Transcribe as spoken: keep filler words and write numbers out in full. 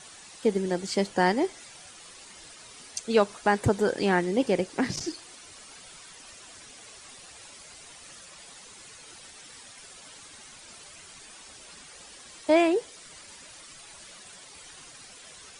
Kedimin adı Şeftali. Yok, ben tadı yani ne gerek var? Hey.